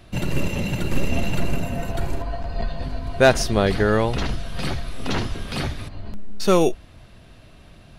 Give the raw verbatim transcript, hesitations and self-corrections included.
That's my girl. So,